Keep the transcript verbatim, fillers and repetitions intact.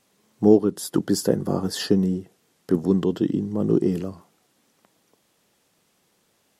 Moritz, du bist ein wahres Genie, bewunderte ihn Manuela.